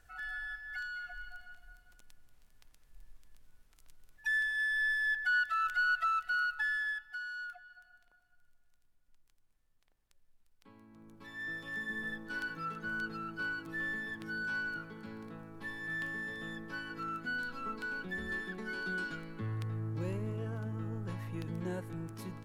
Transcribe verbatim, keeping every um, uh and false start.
nothing to